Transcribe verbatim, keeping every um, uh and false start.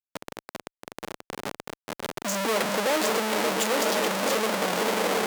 Сбер, куда установить джойстик на телефон?